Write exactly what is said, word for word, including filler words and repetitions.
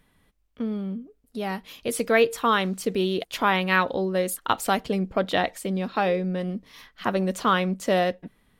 Mm, yeah, it's a great time to be trying out all those upcycling projects in your home and having the time to